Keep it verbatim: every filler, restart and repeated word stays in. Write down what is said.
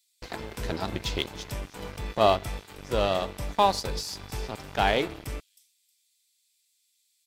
cannot be changed. But the process, the guide